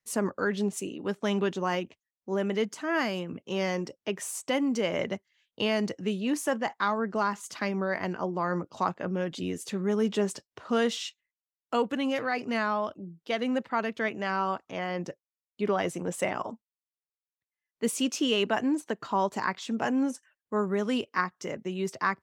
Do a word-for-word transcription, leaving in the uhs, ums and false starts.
some urgency with language like limited time and extended, and the use of the hourglass timer and alarm clock emojis to really just push opening it right now, getting the product right now, and utilizing the sale. The C T A buttons, the call to action buttons, were really active. They used act-